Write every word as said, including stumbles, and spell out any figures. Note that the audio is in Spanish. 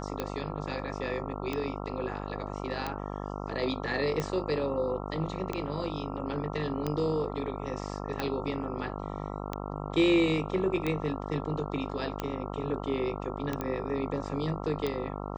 situación, o sea, gracias a Dios me cuido y tengo la, la capacidad para evitar eso, pero hay mucha gente que no, y normalmente en el mundo yo creo que es, es algo bien normal. ¿Qué, qué es lo que crees del, del punto espiritual? ¿Qué, qué es lo que, que opinas de, de mi pensamiento? Que